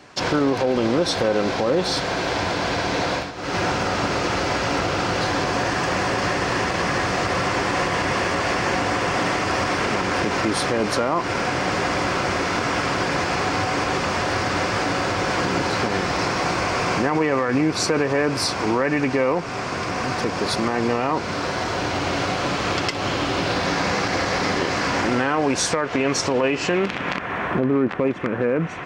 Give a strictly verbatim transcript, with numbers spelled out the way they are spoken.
Screw holding this head in place. Take these heads out. Okay. Now we have our new set of heads ready to go. Take this magnet out. Now we start the installation of the replacement heads.